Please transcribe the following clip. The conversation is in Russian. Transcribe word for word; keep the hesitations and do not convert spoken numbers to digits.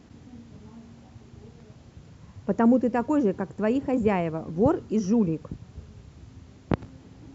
Потому ты такой же, как твои хозяева, вор и жулик.